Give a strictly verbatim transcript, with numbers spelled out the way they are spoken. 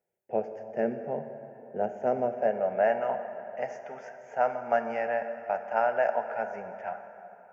Post tempo, la sama fenomeno estus sammaniere fatale okazinta.